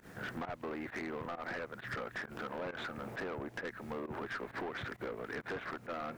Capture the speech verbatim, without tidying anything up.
It's my belief he will not have instructions unless and until we take a move which will force the government. If this were done,